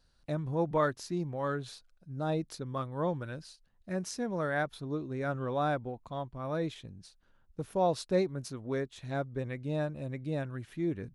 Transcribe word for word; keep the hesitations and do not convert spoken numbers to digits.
M. Hobart Seymour's Knights Among Romanists, and similar absolutely unreliable compilations, the false statements of which have been again and again refuted.